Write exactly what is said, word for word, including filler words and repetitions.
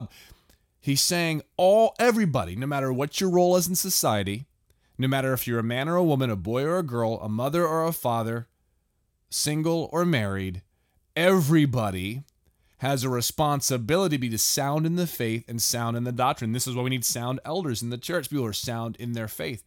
He's saying all, everybody, no matter what your role is in society, no matter if you're a man or a woman, a boy or a girl, a mother or a father, single or married, everybody has a responsibility to be sound in the faith and sound in the doctrine. This is why we need sound elders in the church, people who are sound in their faith.